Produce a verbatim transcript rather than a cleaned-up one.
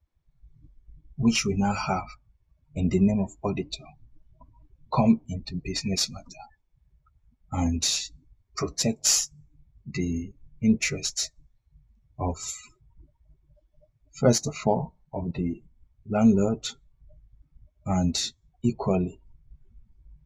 which we now have in the name of auditor, come into business matter and protect the interest of, first of all, of the landlord, and equally